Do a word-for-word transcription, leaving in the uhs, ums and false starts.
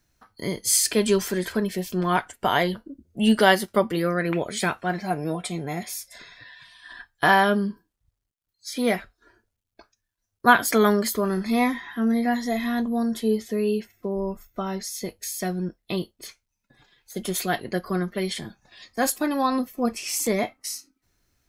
It's scheduled for the twenty-fifth of March, but I, you guys have probably already watched that by the time you're watching this. Um, so yeah, that's the longest one on here. How many did I say I had? One, two, three, four, five, six, seven, eight. So just like the contemplation. That's twenty-one forty-six.